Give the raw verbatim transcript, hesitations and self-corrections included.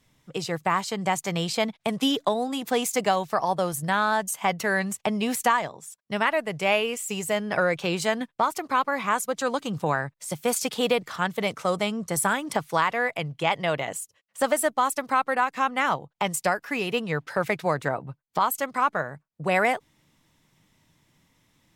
is your fashion destination and the only place to go for all those nods, head turns, and new styles. No matter the day, season, or occasion, Boston Proper has what you're looking for. Sophisticated, confident clothing designed to flatter and get noticed. So visit boston proper dot com now and start creating your perfect wardrobe. Boston Proper. Wear it.